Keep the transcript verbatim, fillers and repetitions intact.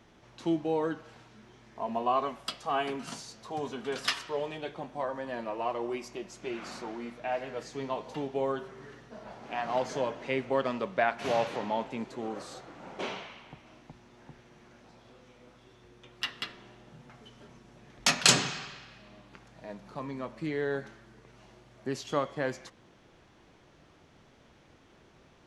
tool board. Um, a lot of times tools are just thrown in the compartment and a lot of wasted space. So we've added a swing out tool board and also a pegboard on the back wall for mounting tools. And coming up here, this truck has